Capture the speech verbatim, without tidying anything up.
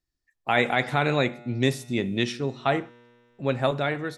I I kind of like missed the initial hype when Helldivers